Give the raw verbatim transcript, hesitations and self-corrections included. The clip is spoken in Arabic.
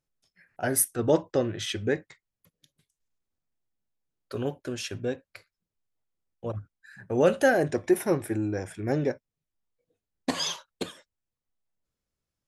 عايز تبطن الشباك؟ تنط من الشباك؟ هو هو انت انت بتفهم في ال- في المانجا؟